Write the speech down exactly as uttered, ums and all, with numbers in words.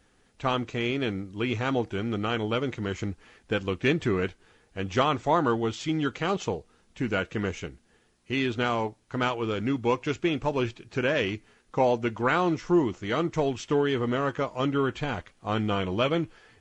Tom Kane and Lee Hamilton, the nine eleven Commission that looked into it, and John Farmer was senior counsel to that commission. He has now come out with a new book just being published today called The Ground Truth, The Untold Story of America Under Attack on nine eleven.